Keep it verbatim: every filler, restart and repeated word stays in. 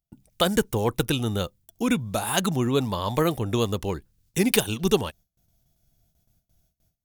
തന്റെ തോട്ടത്തിൽ നിന്ന് ഒരു ബാഗ് മുഴുവൻ മാമ്പഴം കൊണ്ടുവന്നപ്പോൾ എനിക്ക് അത്ഭുതമായി.